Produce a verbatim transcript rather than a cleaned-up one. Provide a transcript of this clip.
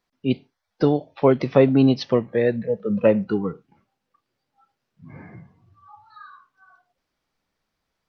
It took forty-five minutes for Pedro to drive to work.